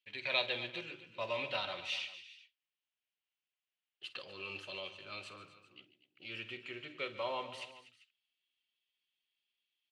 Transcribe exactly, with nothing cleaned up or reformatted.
Dedik herhalde müdür babamı da aramış. İşte onun falan filan sonra yürüdük yürüdük ve babam